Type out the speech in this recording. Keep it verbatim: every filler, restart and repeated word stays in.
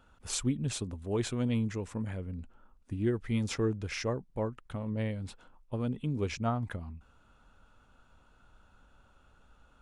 the sweetness of the voice of an angel from heaven, the Europeans heard the sharp-barked commands of an English non-com.